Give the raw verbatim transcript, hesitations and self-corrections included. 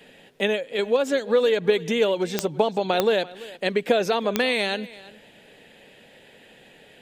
And it, it wasn't really a big deal. It was just a bump on my lip. And because I'm a man,